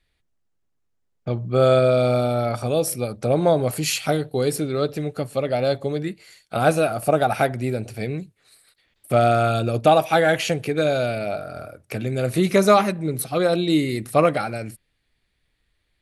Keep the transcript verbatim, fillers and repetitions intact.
طب آه، خلاص، لا طالما ما فيش حاجة كويسة دلوقتي ممكن اتفرج عليها كوميدي. انا عايز اتفرج على حاجة جديدة، انت فاهمني؟ فلو تعرف حاجة اكشن كده تكلمني. انا في كذا واحد من صحابي قال لي اتفرج على